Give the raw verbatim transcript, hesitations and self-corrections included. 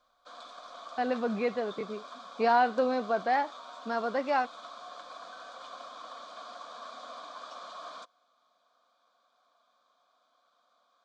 पहले बग्घियां चलती थी। यार तुम्हें पता है, मैं पता क्या।